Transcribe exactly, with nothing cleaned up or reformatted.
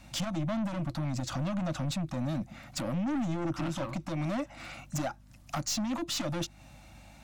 기업 임원들은 보통 이제 저녁이나 점심 때는 이제 업무 이유로 부를 그렇죠. 수 없기 때문에 이제 아침 일곱 시, 여덟 시